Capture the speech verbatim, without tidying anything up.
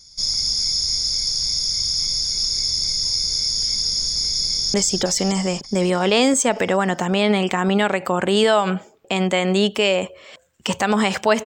De situaciones de, de violencia, pero bueno, también en el camino recorrido entendí que, que estamos expuestos